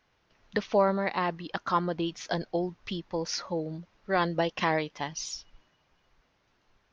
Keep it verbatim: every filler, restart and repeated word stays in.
The former abbey accommodates an old people's home run by Caritas.